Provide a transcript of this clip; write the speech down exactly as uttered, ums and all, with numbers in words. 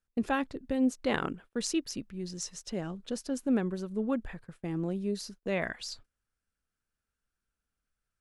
In fact, it bends down, for Seep Seep uses his tail just as the members of the woodpecker family use theirs.